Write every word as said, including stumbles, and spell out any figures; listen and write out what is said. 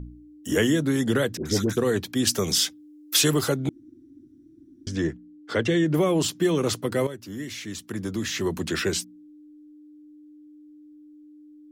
Я еду играть за Детройт Пистонс все выходные, хотя едва успел распаковать вещи из предыдущего путешествия.